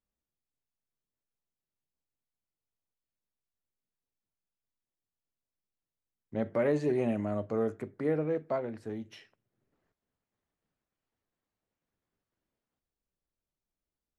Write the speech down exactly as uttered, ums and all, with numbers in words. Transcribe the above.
Me parece bien, hermano, pero el que pierde paga el ceviche.